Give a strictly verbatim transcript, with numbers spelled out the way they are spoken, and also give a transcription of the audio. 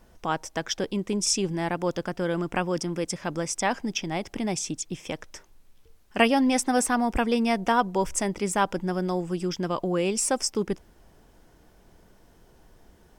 пад, так что интенсивная работа, которую мы проводим в этих областях, начинает приносить эффект. Район местного самоуправления Даббо в центре западного Нового Южного Уэльса вступит